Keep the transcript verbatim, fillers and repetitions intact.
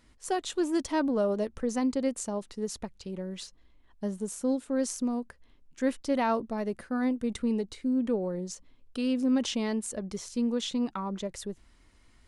Such was the tableau that presented itself to the spectators, as the sulphurous smoke, drifted out by the current between the two doors, gave them a chance of distinguishing objects with